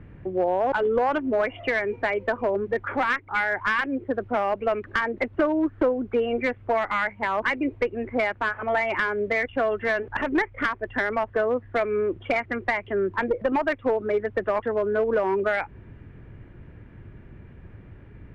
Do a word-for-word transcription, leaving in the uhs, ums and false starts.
wall. A lot of moisture inside the home. The cracks are adding to the problem, and it's so, so dangerous for our health. I've been speaking to a family, and their children have missed half a term of school from chest infections, and the mother told me that the doctor will no longer